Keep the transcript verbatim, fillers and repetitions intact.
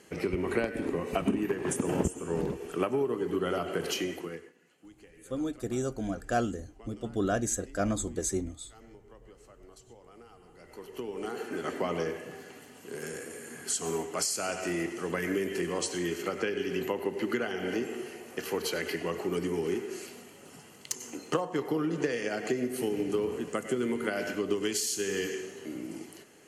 Il Partito Democrático aprire questo vostro lavoro che durará per cinque weekend. Fue muy querido como alcalde, muy popular y cercano a sus vecinos. Proprio a fare una scuola analoga a Cortona, nella quale eh, sono passati probabilmente i vostri fratelli di poco più grandi e forse anche qualcuno di voi, proprio con l'idea che in fondo il Partito Democratico dovesse